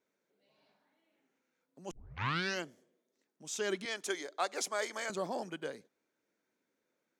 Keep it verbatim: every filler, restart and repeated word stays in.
I'm going to say it again to you. I guess my amens are home today.